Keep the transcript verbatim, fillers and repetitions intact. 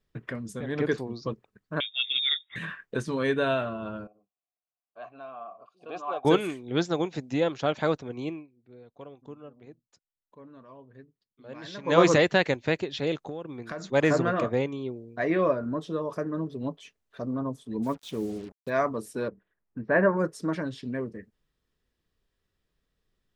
كان مسمينه كتفه كتف بالظبط. بالظبط. اسمه ايه ده؟ احنا خسرنا لبسنا واحد صفر. جون لبسنا جون في الدقيقه مش عارف حاجه وثمانين بكره من كورنر بهيد، كورنر اه بهيد. مع ان مع انك الشناوي والله كنت ساعتها كان فاكر شايل كور من خد خد سواريز ومن منه. كافاني و... ايوه الماتش ده هو خد منهم في الماتش، خد منهم في الماتش وبتاع، بس من ساعتها ما تسمعش عن الشناوي تاني.